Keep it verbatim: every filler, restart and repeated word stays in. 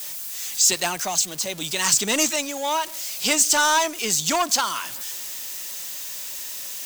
Sit down across from a table. You can ask him anything you want. His time is your time.